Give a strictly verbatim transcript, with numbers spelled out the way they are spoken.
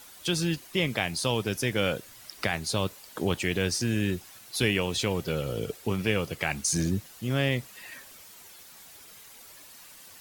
就是电感受的这个感受，我觉得是最优秀的文菲尔的感知，因为